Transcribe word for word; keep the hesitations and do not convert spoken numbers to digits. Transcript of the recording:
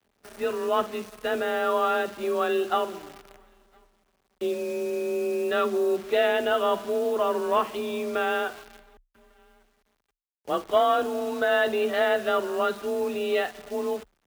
سر في السماوات والأرض إنه كان غفورا رحيما وقالوا ما لهذا الرسول يأكل